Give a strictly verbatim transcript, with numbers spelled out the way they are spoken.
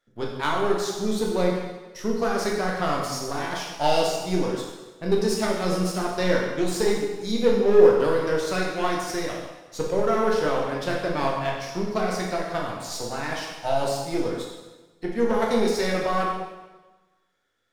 with our exclusive link, trueclassic.com slash all Steelers. And the discount doesn't stop there. You'll save even more during their site-wide sale. Support our show and check them out at trueclassic.com slash all Steelers. If you're rocking a Santa bod,